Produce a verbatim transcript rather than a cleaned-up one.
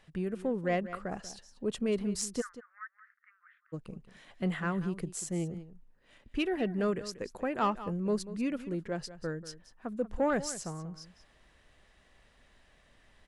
beautiful red crest, which made him still more distinguished looking, and how he could sing. Peter had noticed that quite often most beautifully dressed birds have the poorest songs.